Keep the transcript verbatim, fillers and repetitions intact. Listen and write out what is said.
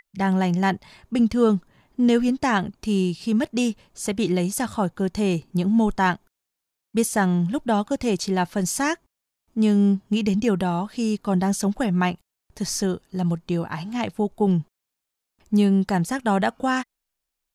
đang lành lặn, bình thường. Nếu hiến tạng thì khi mất đi sẽ bị lấy ra khỏi cơ thể những mô tạng. Biết rằng lúc đó cơ thể chỉ là phần xác, nhưng nghĩ đến điều đó khi còn đang sống khỏe mạnh thực sự là một điều ái ngại vô cùng. Nhưng cảm giác đó đã qua.